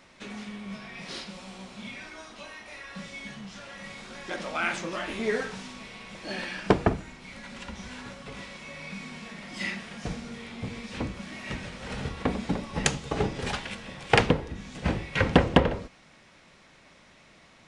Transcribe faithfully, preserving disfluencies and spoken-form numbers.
Got the last one right here.